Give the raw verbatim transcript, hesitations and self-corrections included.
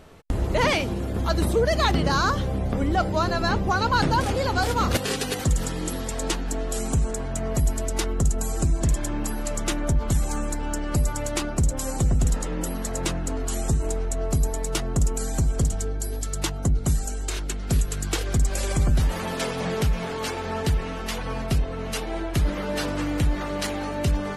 டேய் அது சுடுகாடுடா. உள்ள போனவன் பணமா தான் வெளியில வருவான்.